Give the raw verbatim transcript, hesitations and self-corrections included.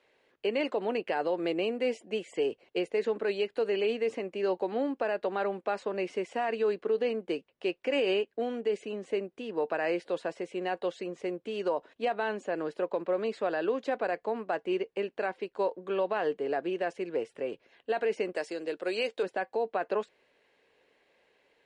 En el comunicado, Menéndez dice, este es un proyecto de ley de sentido común para tomar un paso necesario y prudente que cree un desincentivo para estos asesinatos sin sentido y avanza nuestro compromiso a la lucha para combatir el tráfico global de la vida silvestre. La presentación del proyecto está copatrocinada